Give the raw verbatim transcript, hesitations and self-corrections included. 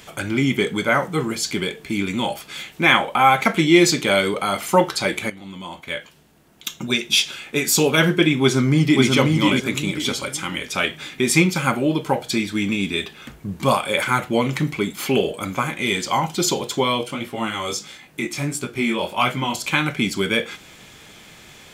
and leave it without the risk of it peeling off. Now, uh, a couple of years ago, uh, Frog Take came on the market, which it's sort of everybody was immediately was jumping immediately on it thinking it was just like Tamiya tape. It seemed to have all the properties we needed, but it had one complete flaw, and that is after sort of twelve, twenty-four hours, it tends to peel off. I've masked canopies with it.